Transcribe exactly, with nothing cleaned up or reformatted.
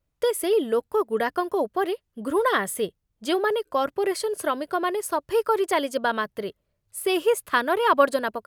ମତେ ସେଇ ଲୋକଗୁଡ଼ାକଙ୍କ ଉପରେ ଘୃଣା ଆସେ, ଯେଉଁମାନେ କର୍ପୋରେସନ୍ ଶ୍ରମିକମାନେ ସଫେଇ କରି ଚାଲିଯିବା ମାତ୍ରେ ସେହି ସ୍ଥାନରେ ଆବର୍ଜନା ପକାନ୍ତି।